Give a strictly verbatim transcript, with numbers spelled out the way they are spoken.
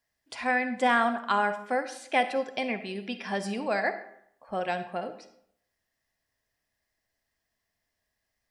turned down our first scheduled interview because you were, quote unquote,